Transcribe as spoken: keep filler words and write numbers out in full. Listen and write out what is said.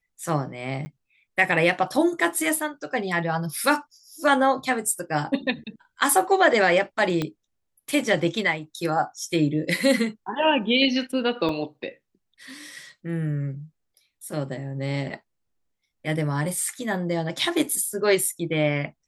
そうね。だからやっぱとんかつ屋さんとかにあるあのふわっふわのキャベツとか、あそこまではやっぱり手じゃできない気はしている。あれは芸術だと思って。うん。そうだよね。いやでもあれ好きなんだよな。キャベツすごい好きで、